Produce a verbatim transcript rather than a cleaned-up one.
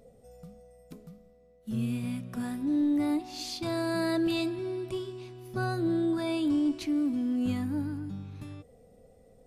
月光啊，下面的风为猪油。